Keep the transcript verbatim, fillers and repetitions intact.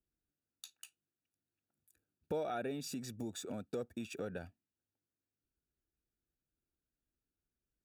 Paul arranged six books on top each other.